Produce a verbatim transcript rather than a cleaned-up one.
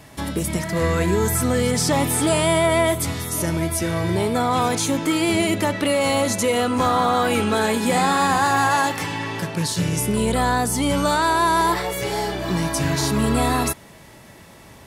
В песнях твою слышать след самой темной ночью. Ты, как прежде, мой маяк, как по жизни развела, найдешь меня.